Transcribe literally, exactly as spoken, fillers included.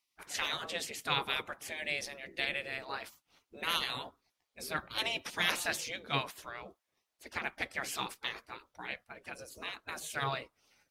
challenges, you still have opportunities in your day-to-day life. Now, is there any process you go through to kind of pick yourself back up, right? Because it's not necessarily